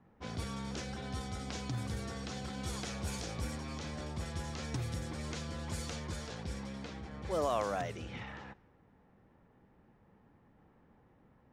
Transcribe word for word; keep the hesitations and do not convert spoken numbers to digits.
Well, alrighty.